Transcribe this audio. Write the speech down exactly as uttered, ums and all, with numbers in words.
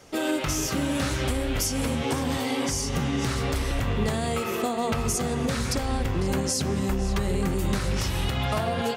Looks through empty eyes. Night falls and the darkness remains.